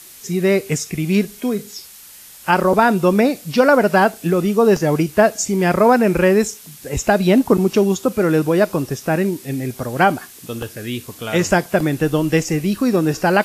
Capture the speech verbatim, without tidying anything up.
¿sí? De escribir tweets arrobándome. Yo la verdad lo digo desde ahorita, si me arroban en redes está bien, con mucho gusto, pero les voy a contestar en, en el programa. Donde se dijo, claro. Exactamente, donde se dijo y donde está la